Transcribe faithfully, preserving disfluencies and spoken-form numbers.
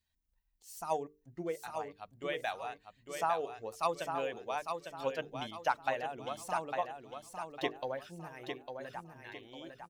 เศร้าด้วยอะไรครับด้วยแบบว่าเศร้าโหเศร้าจังเลยบอกว่าเขาจะหนีจากไปแล้วหรือว่าเศร้าแล้วก็เก็บเอาไว้ข้างในเก็บเอาไว้ระดับไหน